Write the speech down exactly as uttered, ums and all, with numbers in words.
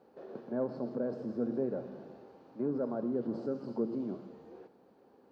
Nelson Prestes de Oliveira, Nilza Maria dos Santos Godinho,